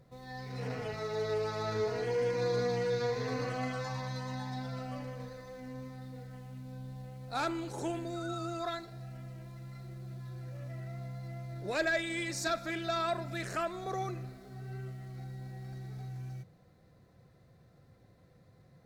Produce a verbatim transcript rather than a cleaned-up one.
أم خمورا وليس في الأرض خمر